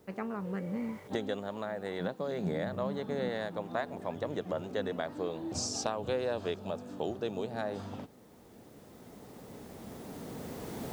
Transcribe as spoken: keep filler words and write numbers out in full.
trong lòng mình. Chương trình hôm nay thì rất có ý nghĩa đối với cái công tác phòng chống dịch bệnh trên địa bàn phường sau cái việc mà phủ tiêm mũi hai.